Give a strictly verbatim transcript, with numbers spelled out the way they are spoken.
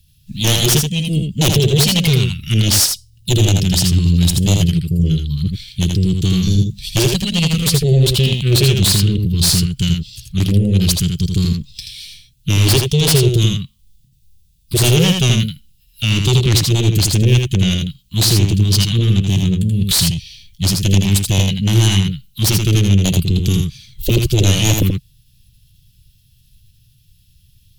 Ja sitten niinku, niin ei siinäkään ns. Ideologisia hahmoista niitä kuulemaan. Ja tuota, ja sitten kuitenkin Taras puhuu myöskin selitys siinä elokuvassa, että aika mun mielestä, että tota, sitten toisaalta, kun se lähdetään tarpeeksi poliittisesti miettimään asioita tällaisen analytiikan vuoksi, ja sitten niin just nähdään asiat enemmän niin tuota faktoja ja